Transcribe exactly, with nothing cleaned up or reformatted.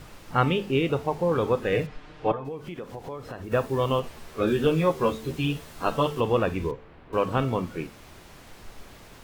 আমি এই দশকৰ লগতে পৰৱৰ্তী দশকৰ চাহিদা পূৰণত প্ৰয়োজনীয় প্ৰস্তুতি হাতত ল'ব লাগিব, প্ৰধানমন্ত্ৰী।